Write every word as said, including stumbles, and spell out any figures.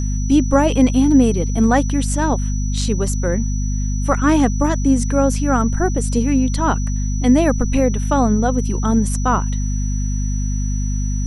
"Be bright and animated and like yourself," she whispered, "for I have brought these girls here on purpose to hear you talk, and they are prepared to fall in love with you on the spot."